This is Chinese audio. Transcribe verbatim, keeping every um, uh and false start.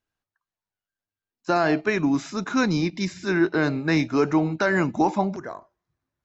在贝鲁斯科尼第四任内阁中担任国防部长。